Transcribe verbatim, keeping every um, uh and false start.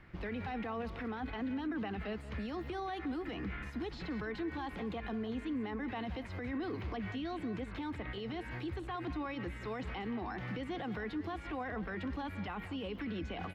thirty-five dollars per month and member benefits, you'll feel like moving. Switch to Virgin Plus and get amazing member benefits for your move, like deals and discounts at Avis, Pizza Salvatore, The Source, and more. Visit a Virgin Plus store or virgin plus dot c a for details.